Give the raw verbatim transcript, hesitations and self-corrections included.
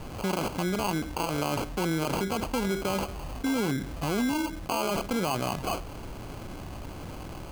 correspondran a les universitats públiques i un a una a les privades.